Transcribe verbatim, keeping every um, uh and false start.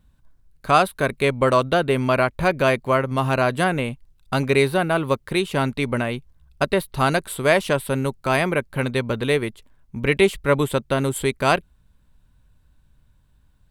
ਖ਼ਾਸ ਕਰਕੇ ਬੜੌਦਾ ਦੇ ਮਰਾਠਾ ਗਾਇਕਵਾੜ ਮਹਾਰਾਜਾਂ ਨੇ ਅੰਗਰੇਜ਼ਾਂ ਨਾਲ ਵੱਖਰੀ ਸ਼ਾਂਤੀ ਬਣਾਈ ਅਤੇ ਸਥਾਨਕ ਸਵੈ ਸ਼ਾਸਨ ਨੂੰ ਕਾਇਮ ਰੱਖਣ ਦੇ ਬਦਲੇ ਵਿੱਚ ਬ੍ਰਿਟਿਸ਼ ਪ੍ਰਭੂਸੱਤਾ ਨੂੰ ਸਵੀਕਾਰ